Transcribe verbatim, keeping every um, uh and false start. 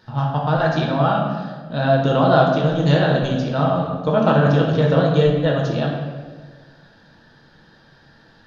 Hóa hóa ra chị nó ờ, từ đó giờ chị nó như thế là tại vì chị nó có phép thuật, nên là chị nó phải che giấu thành kia để mà chị em.